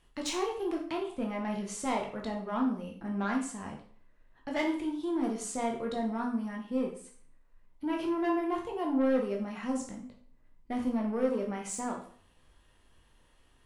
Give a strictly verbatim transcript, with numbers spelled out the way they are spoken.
I try to think of anything I might have said or done wrongly on my side, of anything he might have said or done wrongly on his, and I can remember nothing unworthy of my husband, nothing unworthy of myself.